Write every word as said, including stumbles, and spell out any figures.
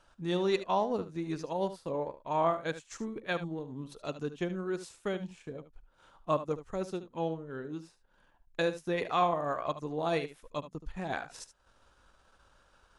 Nearly all of these also are as true emblems of the generous friendship of the present owners as they are of the life of the past.